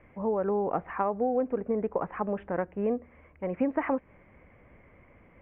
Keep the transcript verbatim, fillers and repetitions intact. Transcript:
وهو له اصحابه وانتوا الاثنين ليكوا اصحاب مشتركين، يعني في مساحه